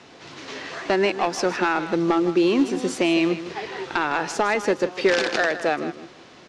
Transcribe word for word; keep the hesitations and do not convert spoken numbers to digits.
Then they also have the mung beans. It's the same uh, size, so it's a pure, or it's um,